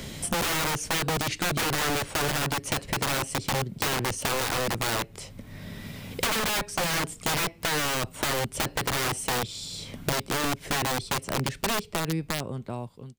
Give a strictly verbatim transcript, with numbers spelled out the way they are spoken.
Vorjahres wurden die Studienräume von H D Z für dreißig in Gelbissau eingeweiht. Egon Bergson als Direktor von Z B dreißig, mit ihm führe ich jetzt ein Gespräch darüber und auch